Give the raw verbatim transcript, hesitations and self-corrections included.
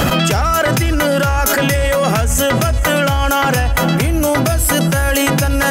चार दिन राख ले हस बतलाना रे, मैनू बस तली तन्ने